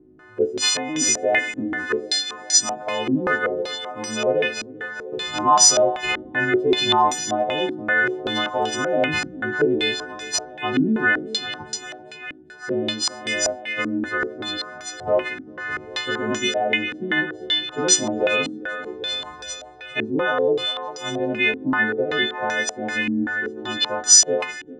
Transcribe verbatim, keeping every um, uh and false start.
But the change is actually not all you know, you notice. And also, when you're taking off my old nose from my old rim and putting it on new rims. Saying, yeah, the rims are different. So, we're going to be adding two to this window. As well, I'm going to be applying the battery products that we use to contract six.